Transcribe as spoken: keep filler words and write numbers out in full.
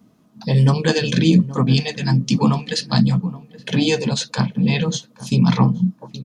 El nombre del río proviene del antiguo nombre español: Río de los Carneros Cimarrón.